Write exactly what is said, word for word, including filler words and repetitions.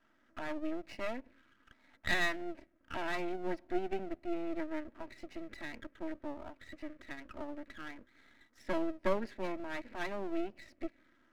by wheelchair, and I was breathing with the aid of an oxygen tank, a portable oxygen tank all the time. So those were my final weeks before